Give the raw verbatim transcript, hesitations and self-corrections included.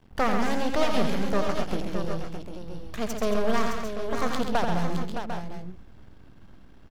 ก่อนหน้านี้ก็ยังเห็นเป็นตัวปกติดีใครจะไปรู้ล่ะว่าเขาคิดแบบนั้น